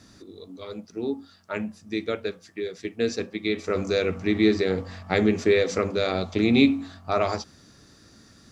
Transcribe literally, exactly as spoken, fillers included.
gone through, and they got the fitness certificate from their previous, uh, I mean, from the clinic or hospital.